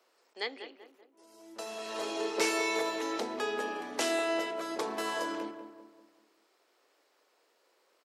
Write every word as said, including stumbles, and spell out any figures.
நன்றி.